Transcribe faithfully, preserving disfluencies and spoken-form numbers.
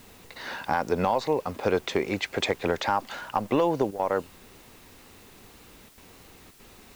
uh, the nozzle and put it to each particular tap and blow the water